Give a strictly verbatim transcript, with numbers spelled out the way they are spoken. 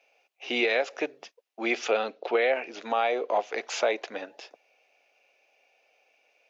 he asked with a queer smile of excitement.